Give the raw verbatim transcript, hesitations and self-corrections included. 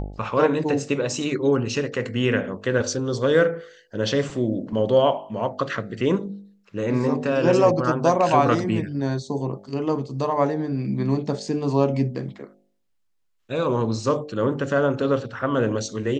فحوار ان انت مظبوط. تبقى سي اي او لشركه كبيره او كده في سن صغير، انا شايفه موضوع معقد حبتين، لان انت بالظبط، غير لازم لو يكون عندك بتتدرب خبره عليه كبيره. من صغرك، غير لو بتتدرب عليه من من وانت في سن صغير جدا كده. ايوه، ما هو بالظبط، لو انت فعلا تقدر تتحمل المسؤوليه